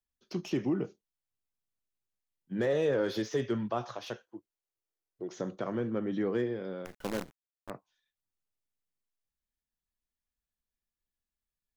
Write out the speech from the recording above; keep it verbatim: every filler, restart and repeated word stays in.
toutes les boules, mais euh, j'essaye de me battre à chaque coup. Donc ça me permet de m'améliorer euh, quand même. Voilà.